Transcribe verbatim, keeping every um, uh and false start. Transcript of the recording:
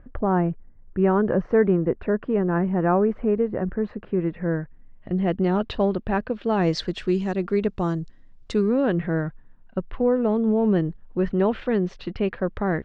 reply, beyond asserting that Turkey and I had always hated and persecuted her, and had now told a pack of lies which we had agreed upon, to ruin her, a poor lone woman with no friends to take her part.